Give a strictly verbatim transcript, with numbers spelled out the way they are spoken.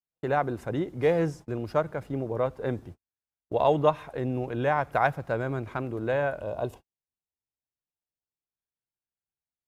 لاعب الفريق جاهز للمشاركه في مباراه امبي، واوضح انه اللاعب تعافى تماما الحمد لله. الف